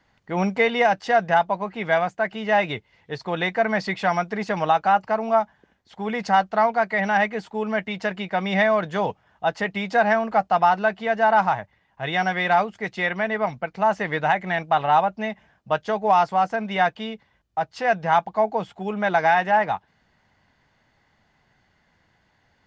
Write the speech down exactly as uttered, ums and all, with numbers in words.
कि उनके लिए अच्छे अध्यापकों की व्यवस्था की जाएगी। इसको लेकर मैं शिक्षा मंत्री से मुलाकात करूंगा। स्कूली छात्राओं का कहना है कि स्कूल में टीचर की कमी है और जो अच्छे टीचर हैं उनका तबादला किया जा रहा है। हरियाणा वेयर हाउस के चेयरमैन एवं पृथला से विधायक नैनपाल रावत ने बच्चों को आश्वासन दिया कि अच्छे अध्यापकों को स्कूल में लगाया जाएगा।